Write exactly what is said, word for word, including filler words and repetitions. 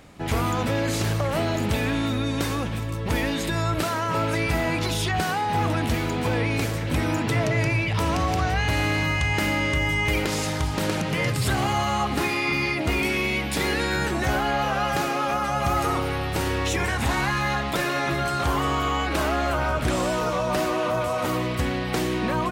Promise of new wisdom of the ages show a new way, new day always. It's all we need to know. Should have happened long ago. Now